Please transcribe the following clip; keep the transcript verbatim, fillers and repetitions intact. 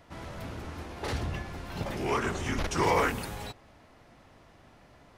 What have you done?